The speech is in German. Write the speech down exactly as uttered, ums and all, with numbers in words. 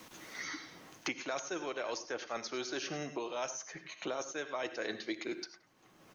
Die Klasse wurde aus der französischen Bourrasque-Klasse weiterentwickelt.